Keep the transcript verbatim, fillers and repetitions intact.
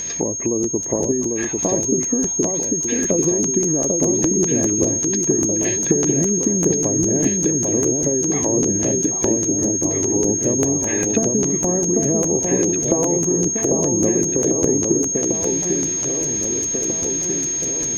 or political parties are subversive, as they do not believe in the United States. They are using the financial and military power of the United States to drive out world government. That is why we have a whole thousand foreign military bases.